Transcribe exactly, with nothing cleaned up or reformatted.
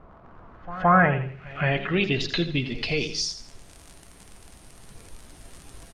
Fine, I agree this could be the case.